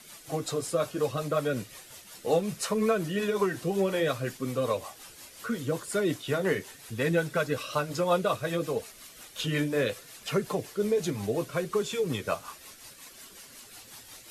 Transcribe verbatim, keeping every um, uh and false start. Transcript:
고쳐 쌓기로 한다면 엄청난 인력을 동원해야 할 뿐더러 그 역사의 기한을 내년까지 한정한다 하여도 기일 내에 결코 끝내지 못할 것이옵니다.